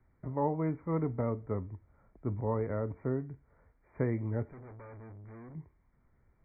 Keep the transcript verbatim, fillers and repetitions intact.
"I've always heard about them," the boy answered, saying nothing about his dream.